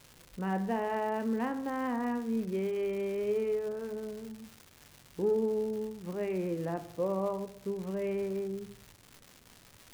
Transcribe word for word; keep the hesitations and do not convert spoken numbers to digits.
Madame la Mariée, ouvrez la porte, ouvrez.